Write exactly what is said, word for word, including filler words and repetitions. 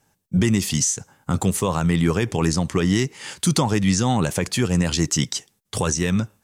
Bénéfice, un confort amélioré pour les employés tout en réduisant la facture énergétique. Troisième,